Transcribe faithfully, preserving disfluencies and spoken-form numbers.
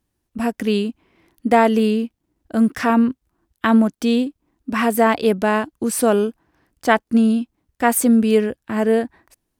भाकरी, दालि, ओंखाम, आमथि, भाजा एबा उसल, चाटनि, काशिमबीर आरो